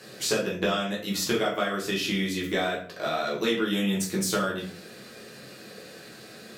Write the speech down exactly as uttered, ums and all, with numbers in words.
said than done. You've still got virus issues. You've got uh, labor unions concerned.